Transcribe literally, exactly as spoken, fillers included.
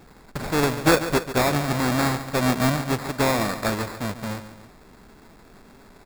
The sort of bit that got into my mouth from the end of the cigar, I was thinking.